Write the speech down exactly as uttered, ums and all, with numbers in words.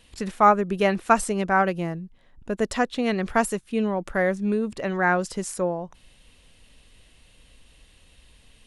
Father began fussing about again, but the touching and impressive funeral prayers moved and roused his soul.